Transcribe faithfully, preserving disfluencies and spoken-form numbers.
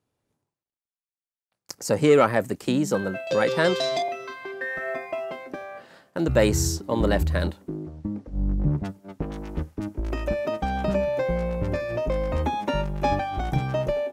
So here I have the keys on the right hand and the bass on the left hand.